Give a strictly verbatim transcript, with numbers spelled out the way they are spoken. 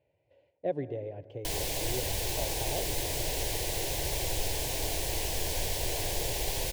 Every day on K G S C,